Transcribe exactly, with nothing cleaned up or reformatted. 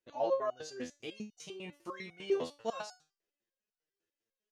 all of our listeners eighteen free meals plus